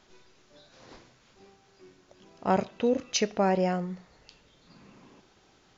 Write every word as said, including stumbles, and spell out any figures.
артур чапарян